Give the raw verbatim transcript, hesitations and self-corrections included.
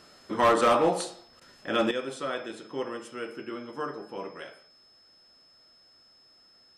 horizontals, and on the other side there's a quarter inch thread for doing a vertical photograph.